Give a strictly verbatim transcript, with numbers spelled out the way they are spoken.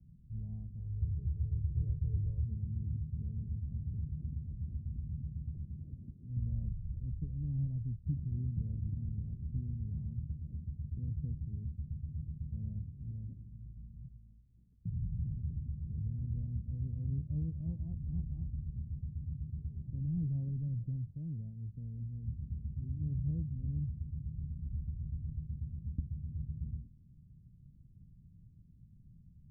lock on this is the right way above the one you were just rolling or something. And uh, it was pretty, and then I had like these two Korean girls behind me, like cheering me on. It was so cool. But uh, anyway, so down, down, over, over, over, oh, oh, oh, oh. Well, now he's already got his gun pointed at me, so there's no, there's no hope, man.